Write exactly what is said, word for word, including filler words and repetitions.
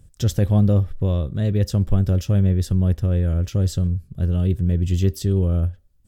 just taekwondo, but maybe at some point I'll try maybe some Muay Thai, or I'll try some, I don't know, even maybe jiu-jitsu or